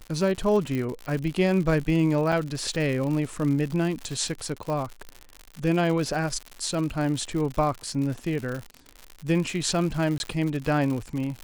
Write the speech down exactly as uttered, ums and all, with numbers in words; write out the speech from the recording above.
As I told you, I began by being allowed to stay only from midnight to six o'clock. Then I was asked sometimes to a box in the theater. Then she sometimes came to dine with me,